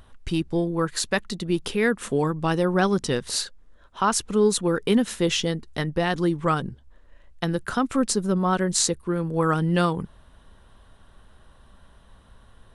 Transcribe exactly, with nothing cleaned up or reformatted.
People were expected to be cared for by their relatives. Hospitals were inefficient and badly run, and the comforts of the modern sick room were unknown.